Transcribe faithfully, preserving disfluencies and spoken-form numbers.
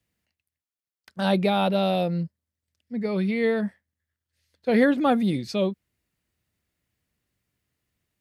I got, um let me go here. So here's my view. So